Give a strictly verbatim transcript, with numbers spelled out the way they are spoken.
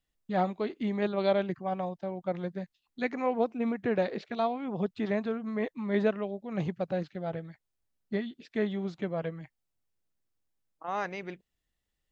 या हम कोई ईमेल वगैरह लिखवाना होता है वो कर लेते हैं। लेकिन वो बहुत लिमिटेड है, इसके अलावा भी बहुत चीज़ें हैं जो मे, मेजर लोगों को नहीं पता इसके बारे में, ये इसके यूज़ के बारे में। हाँ नहीं बिल्कुल।